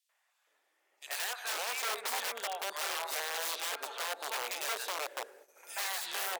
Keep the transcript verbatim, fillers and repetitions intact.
And as they're leaving the temple, the disciples are listening to